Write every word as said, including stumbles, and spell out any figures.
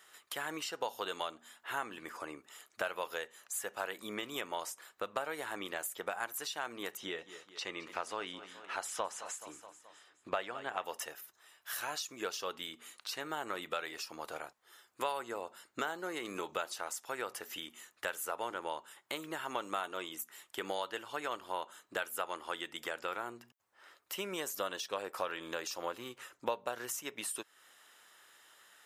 که همیشه با خودمان حمل می‌کنیم، در واقع سپر ایمنی ماست و برای همین است که به ارزش امنیتی چنین فضایی حساس هستیم. بیان عواطف، خشم یا شادی چه معنایی برای شما دارد؟ و آیا معنای این نوع برچسب‌های عاطفی در زبان ما عین همان معنایی است که معادل‌های آنها در زبان‌های دیگر دارند؟ تیمی از دانشگاه کارولینای شمالی با بررسی بیست